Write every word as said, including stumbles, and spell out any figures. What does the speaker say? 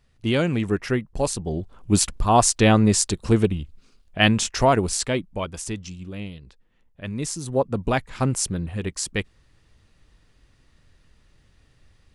The only retreat possible was to pass down this declivity, and try to escape by the sedgy land, and this is what the Black Huntsman had expected.